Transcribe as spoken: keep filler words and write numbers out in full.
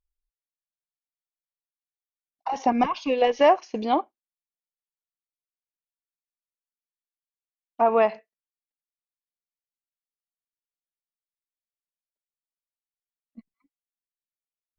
Ah, ça marche le laser, c'est bien? Ah ouais.